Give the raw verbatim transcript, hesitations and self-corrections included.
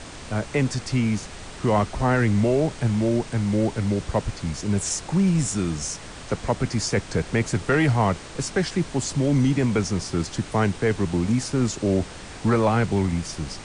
uh, entities who are acquiring more and more and more and more properties, and it squeezes the property sector. It makes it very hard, especially for small, medium businesses, to find favorable leases or reliable leases.